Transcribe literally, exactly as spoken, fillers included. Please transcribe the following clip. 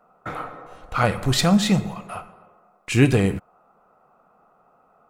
他也不相信我了，只得